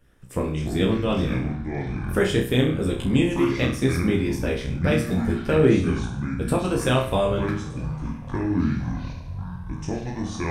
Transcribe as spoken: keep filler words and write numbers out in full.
From New Zealand on Air. Fresh F M is a community access media station based in Te Tauihu, the top of the South Island.